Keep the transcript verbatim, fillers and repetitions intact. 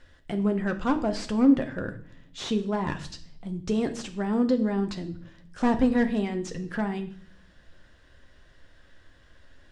And when her papa stormed at her, she laughed and danced round and round him, clapping her hands and crying,